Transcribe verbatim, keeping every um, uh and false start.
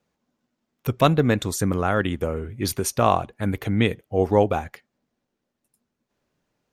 The fundamental similarity, though, is the start and the commit or rollback.